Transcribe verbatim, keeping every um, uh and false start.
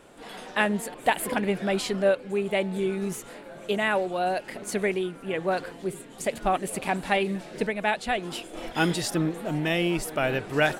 And that's the kind of information that we then use in our work to really, you know, work with sector partners to campaign to bring about change. I'm just am- amazed by the breadth